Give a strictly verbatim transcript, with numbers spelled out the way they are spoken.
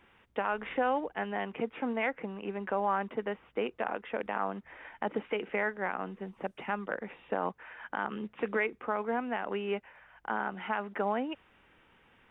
dog show, and then kids from there can even go on to the state dog show down at the state fairgrounds in September. So um, it's a great program that we um, have going.